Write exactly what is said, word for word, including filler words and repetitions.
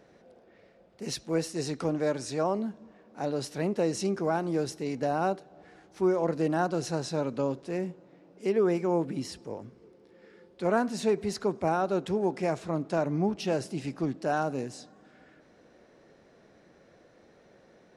Después de su conversión, a los treinta y cinco años de edad, fue ordenado sacerdote y luego obispo. Durante su episcopado tuvo que afrontar muchas dificultades.